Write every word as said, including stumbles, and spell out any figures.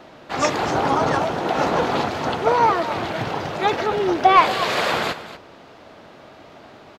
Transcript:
Look, they're coming back.